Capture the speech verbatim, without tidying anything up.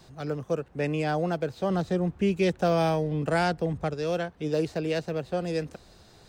A lo mejor venía una persona a hacer un pique, estaba un rato, un par de horas, y de ahí salía esa persona y dentro